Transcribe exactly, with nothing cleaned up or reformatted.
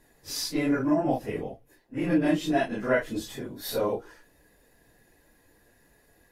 standard normal table. They even mention that in the directions too. So